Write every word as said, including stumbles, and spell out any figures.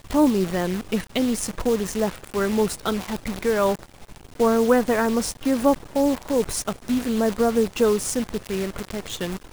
Tell me then, if any support is left for a most unhappy girl, or whether I must give up all hopes of even my brother Joe's sympathy and protection.